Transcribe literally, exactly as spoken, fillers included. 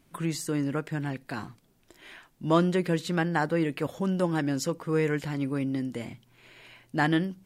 그리스도인으로 변할까? 먼저 결심한 나도 이렇게 혼동하면서 교회를 다니고 있는데 나는